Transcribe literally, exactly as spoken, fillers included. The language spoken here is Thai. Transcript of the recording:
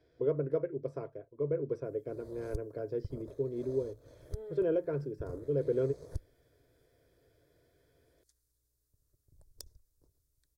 มันก็มันก็เป็นอุปสรรคอ่ะมันก็เป็นอุปสรรคในการทำงานทำการใช้ชีวิตพวกนี้ด้วยเพราะฉะนั้นแล้วการสื่อสารก็เลยเป็นเรื่อง